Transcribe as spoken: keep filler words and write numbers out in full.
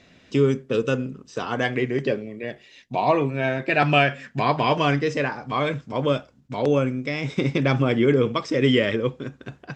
chưa tự tin, sợ đang đi nửa chừng bỏ luôn cái đam mê, bỏ bỏ bên cái xe đạp, bỏ bỏ bên bỏ quên cái đam mê giữa đường, bắt xe đi về luôn.